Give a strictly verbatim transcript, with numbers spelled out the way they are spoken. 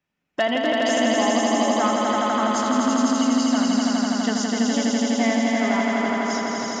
Benedict symbolic Doctor Constantine's two sons, Justinian and Heraclius.